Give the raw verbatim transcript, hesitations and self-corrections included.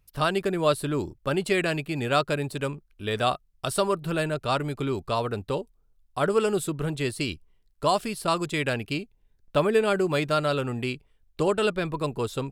స్థానిక నివాసులు పని చేయడానికి నిరాకరించడం లేదా అసమర్థులైన కార్మికులు కావడంతో అడవులను శుభ్రం చేసి కాఫీ సాగు చేయడానికి తమిళనాడు మైదానాల నుండి తోటల పెంపకం కోసం